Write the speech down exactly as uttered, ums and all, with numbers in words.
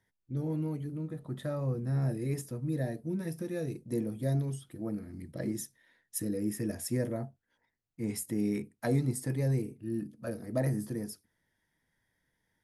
No, no, yo nunca he escuchado nada de esto. Mira, una historia de, de los llanos, que bueno, en mi país se le dice la sierra. Este, hay una historia de, l- bueno, hay varias historias.